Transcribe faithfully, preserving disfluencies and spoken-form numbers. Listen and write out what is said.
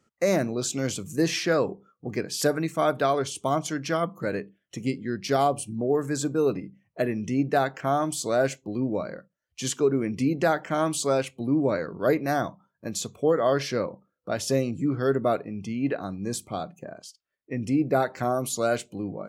And listeners of this show will get a seventy-five dollars sponsored job credit to get your jobs more visibility at Indeed.com slash Blue Wire. Just go to Indeed.com slash Blue Wire right now and support our show by saying you heard about Indeed on this podcast. Indeed.com slash Blue Wire.